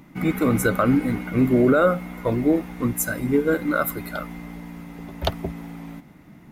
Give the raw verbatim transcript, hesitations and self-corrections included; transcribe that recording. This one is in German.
Gebiete und Savannen in Angola, Kongo und Zaire in Afrika.